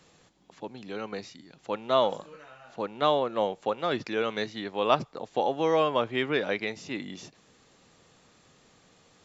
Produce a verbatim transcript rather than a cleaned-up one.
For me, Lionel Messi. For now, for now, no. For now, is Lionel Messi. For last, for overall, my favourite I can say is